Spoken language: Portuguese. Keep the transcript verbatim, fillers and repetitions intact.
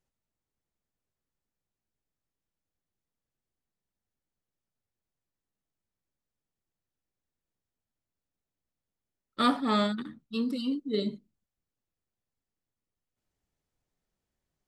Aham, entendi.